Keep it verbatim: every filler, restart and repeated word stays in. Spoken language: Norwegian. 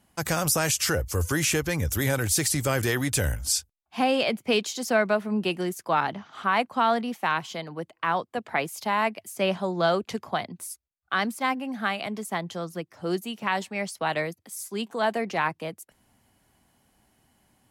.com slash trip for free shipping and three sixty-five day returns. Hey, it's Paige DeSorbo from Giggly Squad. High quality fashion without the price tag. Say hello to Quince. I'm snagging high-end essentials like cozy cashmere sweaters, sleek leather jackets.